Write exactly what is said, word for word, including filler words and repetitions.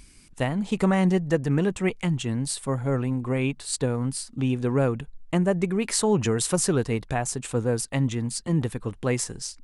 Then he commanded that the military engines for hurling great stones leave the road, and that the Greek soldiers facilitate passage for those engines in difficult places.